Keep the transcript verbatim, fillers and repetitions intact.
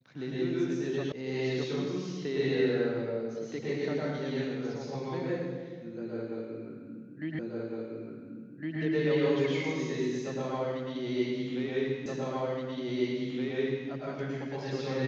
les déjà. Et surtout si t'es euh, si t'es quelqu'un qui aime s'entraîner, l'une des meilleures choses c'est d'avoir un rugby équilibré, d'avoir un rugby équilibré, un peu plus professionnel.